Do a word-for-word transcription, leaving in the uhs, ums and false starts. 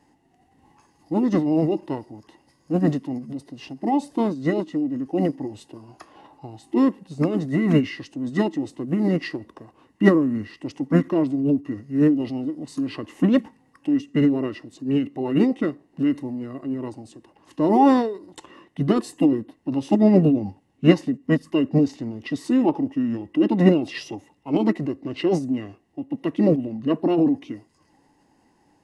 Выглядит он вот так вот. Выглядит он достаточно просто, сделать его далеко не просто. Стоит знать две вещи, чтобы сделать его стабильно и четко. Первая вещь, то что при каждом лупе я должен совершать флип, то есть переворачиваться, менять половинки, для этого у меня они разного цвета. Второе, кидать стоит под особым углом. Если представить мысленные часы вокруг ее, то это двенадцать часов, а надо кидать на час дня, вот под таким углом, для правой руки.